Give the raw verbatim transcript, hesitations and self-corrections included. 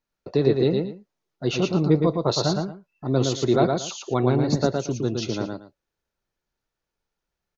T D D, això també pot passar amb els privats quan han estat subvencionats.